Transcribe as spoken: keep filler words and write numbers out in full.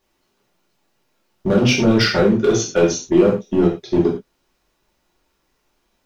Manchmal scheint es, als wärt ihr Till.